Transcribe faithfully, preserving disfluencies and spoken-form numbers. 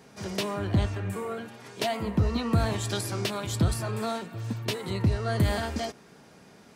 Это боль, это боль. Я не понимаю, что со мной, что со мной. Люди говорят,